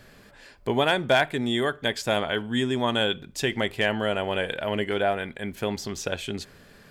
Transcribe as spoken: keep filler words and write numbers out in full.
But when I'm back in New York next time, I really want to take my camera and I want to I want to go down and, and film some sessions.